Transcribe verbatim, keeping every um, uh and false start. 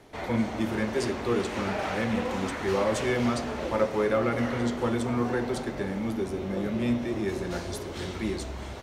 con diferentes sectores, con la academia, con los privados y demás, para poder hablar entonces cuáles son los retos que tenemos desde el medio ambiente y desde la gestión del riesgo.